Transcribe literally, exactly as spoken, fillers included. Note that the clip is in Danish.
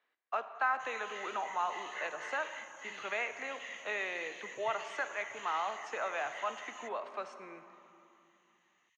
Og der deler du enormt meget ud af dig selv, dit privatliv. Øh, du bruger dig selv rigtig meget til at være frontfigur for sådan